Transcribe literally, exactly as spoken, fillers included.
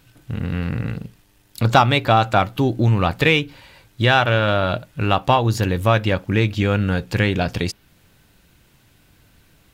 Da, Meca Tartu unu la trei, iar la pauză Levadia cu Legion trei la trei.